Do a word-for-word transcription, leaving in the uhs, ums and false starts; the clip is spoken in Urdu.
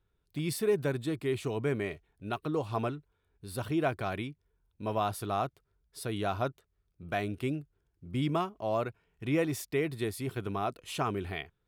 تیسرے درجے کے شعبے میں نقل و حمل، ذخیرہ کاری، مواصلات، سیاحت، بینکنگ، بیمہ اور ریئل اسٹیٹ جیسی خدمات شامل ہیں۔